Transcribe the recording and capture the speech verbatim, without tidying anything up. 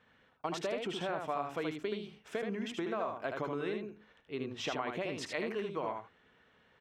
Og en status her fra, fra F B. Fem nye spillere er kommet ind. En jamaikansk angriber,